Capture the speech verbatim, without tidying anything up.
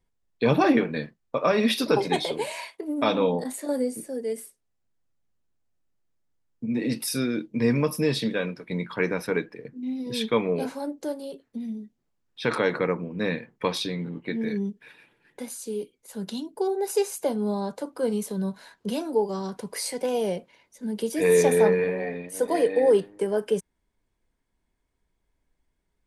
やばいよね。あ、ああいう人たちでしょ。あうん、あ、の、そうです、そうです。ね、いつ、年末年始みたいな時に駆り出されて、うん。しいや、かも、本当に、うん。社会からもね、バッシング受けて、うん。私、そう、銀行のシステムは特にその言語が特殊で、その技へ術者さんもすごい多いってわけ